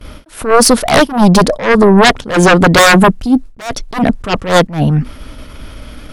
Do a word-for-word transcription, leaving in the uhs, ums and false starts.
Forsyth Agnew did all the reckless of the day repeat that inappropriate name.